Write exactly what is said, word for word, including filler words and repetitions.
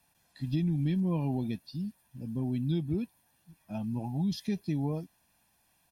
Kudennoù memor a oa ganti, abaoe nebeud ha morgousket e oa.